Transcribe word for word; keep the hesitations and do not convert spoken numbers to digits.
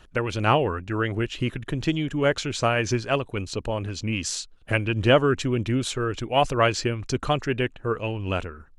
There was an hour during which he could continue to exercise his eloquence upon his niece, and endeavor to induce her to authorize him to contradict her own letter.